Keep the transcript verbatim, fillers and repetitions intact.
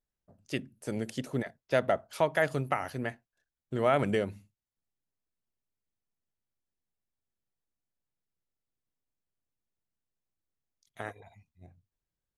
จิตสำนึกคิดคุณเนี่ยจะแบบเข้าใกล้คนป่าขึ้นไหมหรือว่าเหมือนเดิมอ่า